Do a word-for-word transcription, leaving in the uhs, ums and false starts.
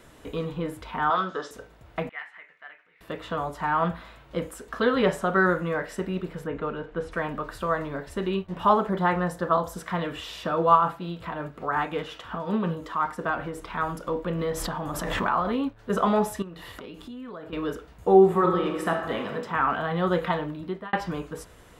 in his town, this, I guess, hypothetically fictional town. It's clearly a suburb of New York City because they go to the Strand bookstore in New York City. And Paul, the protagonist, develops this kind of show-offy, kind of braggish tone when he talks about his town's openness to homosexuality. This almost seemed fakey, like it was overly accepting in the town, and I know they kind of needed that to make this